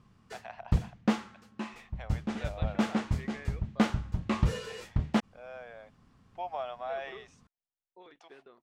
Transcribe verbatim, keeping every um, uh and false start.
É muito da hora. Ai, ai. Pô, mano, mas... Oi, tu... perdão.